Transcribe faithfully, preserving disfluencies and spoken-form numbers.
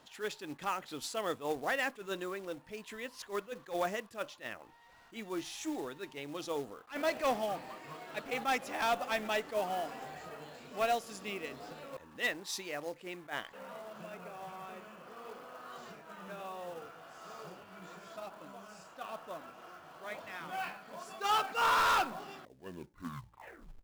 Tristan Cox of Somerville, right after the New England Patriots scored the go-ahead touchdown. He was sure the game was over. I might go home. I paid my tab. I might go home. What else is needed? And then Seattle came back. Oh, my God. No. Stop them. Stop them. Right now. Stop them! I want to pay